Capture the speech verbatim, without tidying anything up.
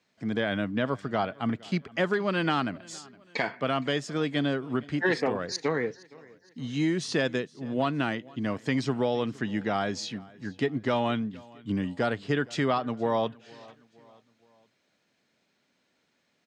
in the day, and I've never forgot it. I'm going to keep everyone anonymous. Okay. But I'm basically going to repeat the story. The story is. You said that one night, you know, things are rolling for you guys. You, you're getting going. You, you know, you got a hit or two out in the world.